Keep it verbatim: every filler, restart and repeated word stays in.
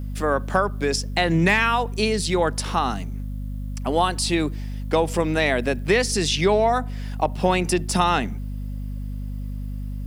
for a purpose, and now is your time. I want to go from there, that this is your appointed time.